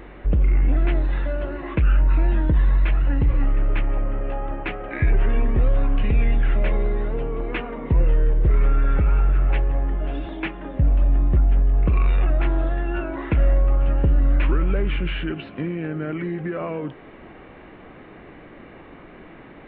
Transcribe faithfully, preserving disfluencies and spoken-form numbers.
Relationships in, I leave y'all